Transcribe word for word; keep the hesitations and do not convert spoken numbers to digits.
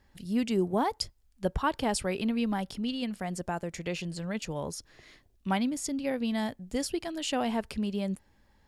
You Do What? The podcast where I interview my comedian friends about their traditions and rituals. My name is Cindy Arvina. This week on the show I have comedian